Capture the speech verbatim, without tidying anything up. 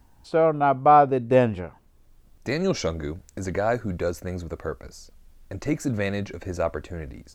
Concerned about the danger. Daniel Shungu is a guy who does things with a purpose and takes advantage of his opportunities.